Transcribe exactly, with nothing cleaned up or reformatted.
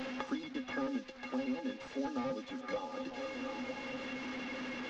predetermined plan and foreknowledge of God.